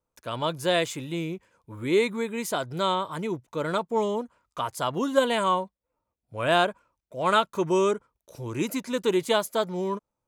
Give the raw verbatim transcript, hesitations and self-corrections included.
बांदकामाक जाय आशिल्लीं वेगवेगळीं साधनां आनी उपकरणां पळोवन काचाबूल जालें हांव. म्हळ्यार कोणाक खबर खोरींच इतले तरेचीं आसतात म्हूण!